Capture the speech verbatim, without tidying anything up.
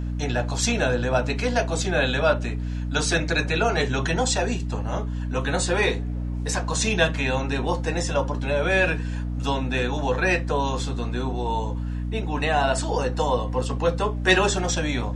en la cocina del debate. ¿Qué es la cocina del debate? Los entretelones, lo que no se ha visto, ¿no? Lo que no se ve. Esa cocina que donde vos tenés la oportunidad de ver, donde hubo retos, donde hubo ninguneadas, hubo de todo, por supuesto, pero eso no se vio.